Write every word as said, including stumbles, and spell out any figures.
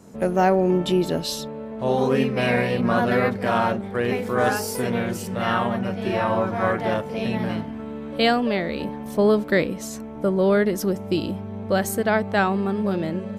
of thy womb, Jesus. Holy Mary, Mother of God, pray for us sinners now and at the hour of our death. Amen. Hail Mary, full of grace, the Lord is with thee. Blessed art thou among women,